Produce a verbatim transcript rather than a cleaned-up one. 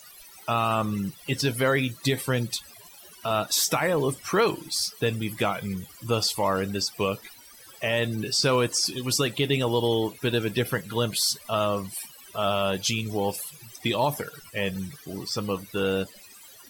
um, it's a very different uh, style of prose than we've gotten thus far in this book. And so it's it was like getting a little bit of a different glimpse of uh, Gene Wolfe, the author, and some of the